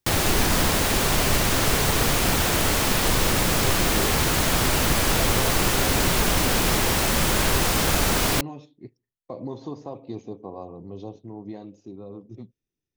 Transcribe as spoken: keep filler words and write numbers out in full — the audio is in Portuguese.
Eu não acho que. Pá, uma pessoa sabe que ia ser falada, mas acho que não havia a necessidade de